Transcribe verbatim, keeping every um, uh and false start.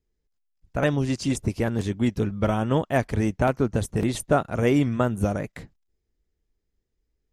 Tra i musicisti che hanno eseguito il brano è accreditato il tastierista Ray Manzarek.